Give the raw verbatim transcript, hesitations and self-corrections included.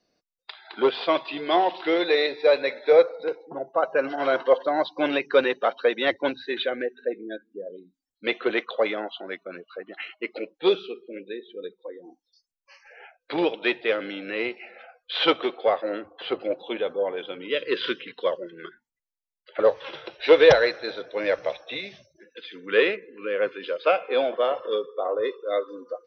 le sentiment que les anecdotes n'ont pas tellement d'importance, qu'on ne les connaît pas très bien, qu'on ne sait jamais très bien ce qui arrive, mais que les croyances, on les connaît très bien, et qu'on peut se fonder sur les croyances pour déterminer ce que croiront, ce qu'ont cru d'abord les hommes hier, et ce qu'ils croiront demain. Alors, je vais arrêter cette première partie, si vous voulez, vous avez réfléchi à ça, et on va euh, parler à un